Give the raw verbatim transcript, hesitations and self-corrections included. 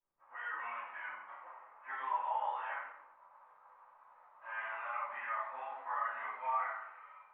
Where you're going to, drill a hole there, and that'll be our hole for our new wire.